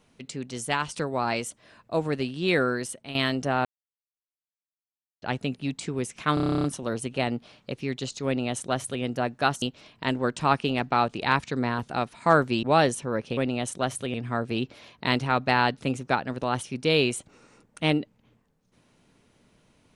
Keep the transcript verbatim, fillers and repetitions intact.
to disaster-wise over the years, and uh, I think you two as counselors, again, if you're just joining us, Leslie and Doug Gusty, and we're talking about the aftermath of Harvey, was hurricane, joining us, Leslie and Harvey, and how bad things have gotten over the last few days. And